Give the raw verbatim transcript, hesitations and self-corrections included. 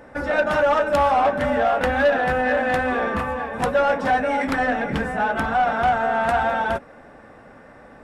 خدا کریم پسرم